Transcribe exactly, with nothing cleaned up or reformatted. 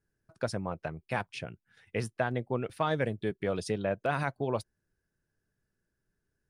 ratkaisemaan tämän caption. Ja sitten tämä niin kuin Fiverrin tyyppi oli silleen, että tämähän kuulostaa